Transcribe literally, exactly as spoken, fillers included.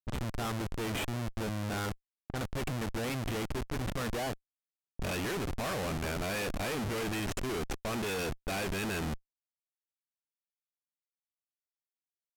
conversations and uh, kind of picking your brain, Jake. You're a pretty smart guy. Uh, you're the smart one, man. I, I enjoy these too. It's fun to dive in and